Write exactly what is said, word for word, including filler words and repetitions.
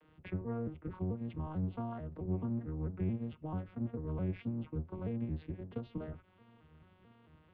She rose before his mind's eye of the woman who would be his wife, and her relations with the ladies he had just left.